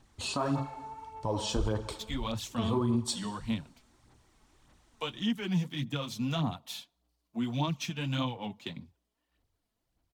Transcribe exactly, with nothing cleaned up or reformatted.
Shine, Bolshevik, rescue us from Louis. Your hand. But even if he does not, we want you to know, O King,